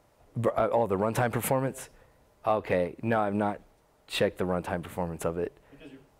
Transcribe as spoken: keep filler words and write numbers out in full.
Oh, the runtime performance? Okay, no, I've not checked the runtime performance of it. Because you're